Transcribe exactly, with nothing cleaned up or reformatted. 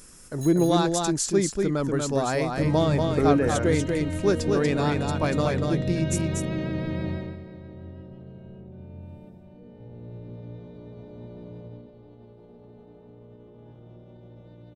And when relaxed in sleep, the members lie, the mind without restraint can flit marine acts by night like deeds.